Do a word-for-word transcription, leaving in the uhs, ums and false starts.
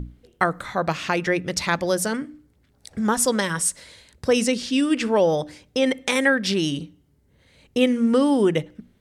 our carbohydrate metabolism. Muscle mass plays a huge role in energy, in mood,